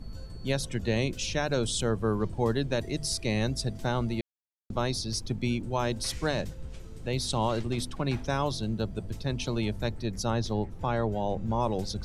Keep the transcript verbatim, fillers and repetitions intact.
Yesterday, Shadow Server reported that its scans had found the devices to be widespread. They saw at least twenty thousand of the potentially affected Zyxel firewall models